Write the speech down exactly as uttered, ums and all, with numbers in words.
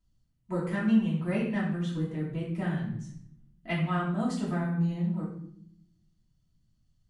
were coming in great numbers with their big guns, and while most of our men were